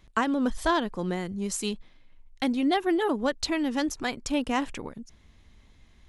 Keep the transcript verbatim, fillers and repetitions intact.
I'm a methodical man, you see, and you never know what turn events might take afterwards.